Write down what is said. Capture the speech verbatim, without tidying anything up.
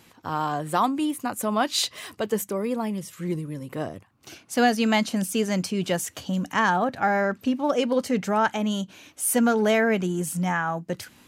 Uh, zombies, not so much, but the storyline is really, really good. So as you mentioned, season two just came out. Are people able to draw any similarities now between